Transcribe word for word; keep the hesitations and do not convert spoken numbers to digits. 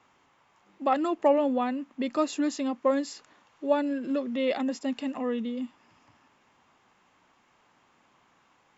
but no problem one because real Singaporeans one look they understand can already